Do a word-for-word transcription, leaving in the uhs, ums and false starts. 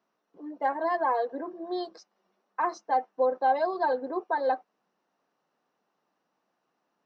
Integrada al Grup Mixt, ha estat portaveu del grup en la